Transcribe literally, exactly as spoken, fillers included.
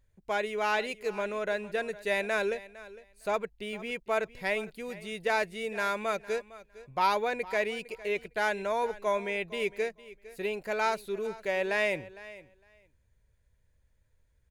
पारिवारिक मनोरंजन चैनल सब टीवी पर थैंक यू जीजाजी नामक बावन कड़ीक एकटा नव कॉमेडीक श्रृंखला शुरू कयलनि।